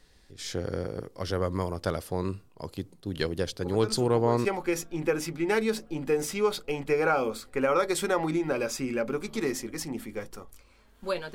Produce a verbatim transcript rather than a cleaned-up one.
és a zsebemben van a telefon, aki tudja, hogy este nyolc óra van. Decíamos que es interdisciplinarios, intensivos e integrados, que la verdad que suena muy linda la sigla, pero ¿qué quiere decir? ¿Qué significa esto? Bueno,